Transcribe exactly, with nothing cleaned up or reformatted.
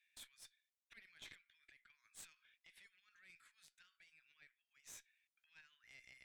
voice was pretty much completely gone. So if you're wondering who's dubbing my voice, well, it,